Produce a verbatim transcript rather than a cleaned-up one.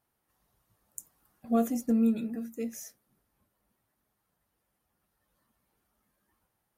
What is the meaning of this?